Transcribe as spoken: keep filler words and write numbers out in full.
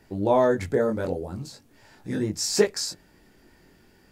large bare metal ones. You'll need six